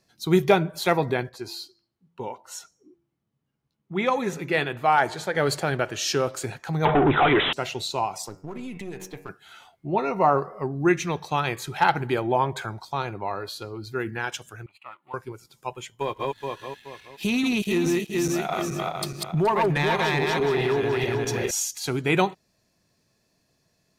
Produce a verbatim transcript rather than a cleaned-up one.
So we've done several dentist books. We always, again, advise, just like I was telling about the Shooks and coming up with what we call your special sauce. Like, what do you do that's different? One of our original clients, who happened to be a long-term client of ours, so it was very natural for him to start working with us to publish a book. Oh, book, oh, book, oh. He is, is uh, uh, more of a natural oriented. So they don't